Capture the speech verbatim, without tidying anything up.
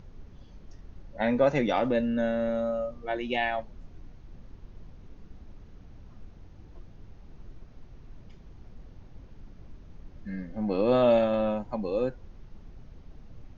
Anh có theo dõi bên uh, La Liga không? Ừ, hôm bữa hôm bữa